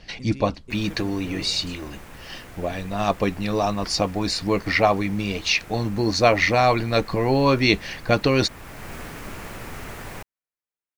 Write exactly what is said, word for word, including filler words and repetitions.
и подпитывал ее силы. Война подняла над собой свой ржавый меч. Он был зажавлен от крови, которая